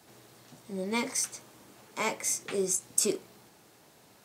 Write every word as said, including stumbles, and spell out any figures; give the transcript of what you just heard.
And the next x is two.